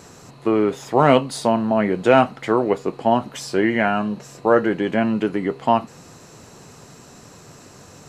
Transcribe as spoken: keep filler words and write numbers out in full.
the threads on my adapter with epoxy and threaded it into the epoxy.